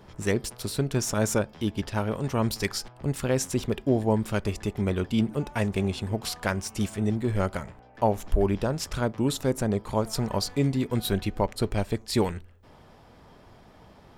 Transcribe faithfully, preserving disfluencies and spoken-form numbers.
selbst zu Synthesizer, E-Gitarre und Drumsticks und fräst sich mit ohrwurmverdächtigen Melodien und eingängigen Hooks ganz tief in den Gehörgang. Auf Polydance treibt Roosevelt seine Kreuzung aus Indie und Synthie-Pop zur Perfektion.